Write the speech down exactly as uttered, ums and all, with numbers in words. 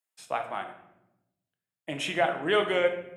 slack line. And she got real good